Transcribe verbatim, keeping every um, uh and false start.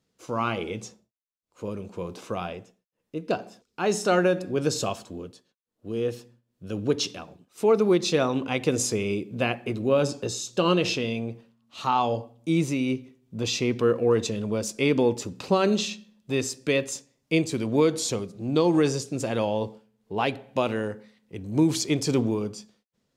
fry it, quote unquote fried, it got. I started with the softwood, with the wych elm. For the wych elm, I can say that it was astonishing how easy the Shaper Origin was able to plunge this bit into the wood, so no resistance at all, like butter. It moves into the wood.